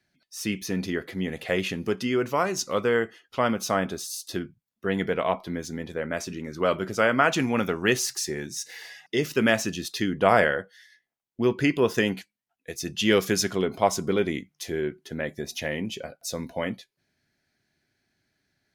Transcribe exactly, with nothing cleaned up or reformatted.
seeps into your communication. But do you advise other climate scientists to bring a bit of optimism into their messaging as well? Because I imagine one of the risks is, if the message is too dire, will people think it's a geophysical impossibility to, to make this change at some point?